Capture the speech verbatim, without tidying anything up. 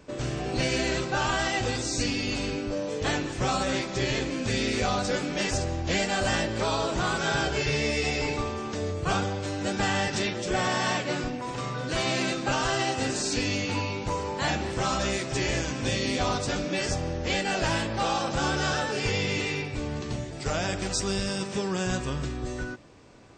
Live by the sea and frolicked in the autumn mist in a land called Honolulu. Puck the magic dragon lived by the sea and frolicked in the autumn mist in a land called Honolulu. Dragons live forever